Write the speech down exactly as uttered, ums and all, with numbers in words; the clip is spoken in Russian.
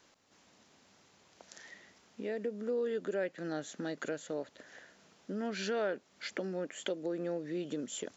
Я люблю играть в нас в minecraft, но жаль, что мы с тобой не увидимся.